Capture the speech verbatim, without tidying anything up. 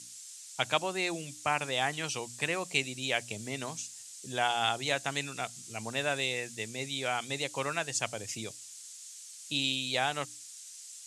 A cabo de un par de años, o creo que diría que menos, la, había también una, la moneda de, de media, media corona desapareció. Y ya nos